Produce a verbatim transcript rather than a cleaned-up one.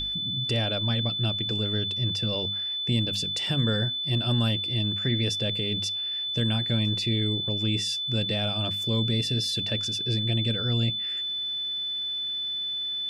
data might not be delivered until the end of September. And unlike in previous decades, they're not going to release the data on a flow basis, so Texas isn't going to get it early.